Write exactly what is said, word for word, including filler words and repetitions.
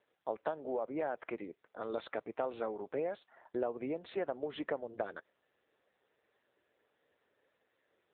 El tango havia adquirit en les capitals europees l'audiència de música mundana.